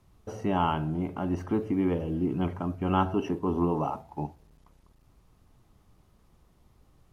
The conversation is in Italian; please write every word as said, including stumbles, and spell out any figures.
Per diversi anni a discreti livelli nel campionato cecoslovacco.